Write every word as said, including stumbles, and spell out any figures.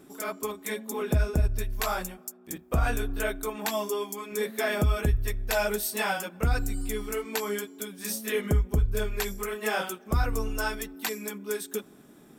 Поки поки куля летить Ваню, підпалю треком голову, нехай горить як та русня. Де братиків римую, тут зі стрімів буде в них броня. Тут Марвел навіть і не близько.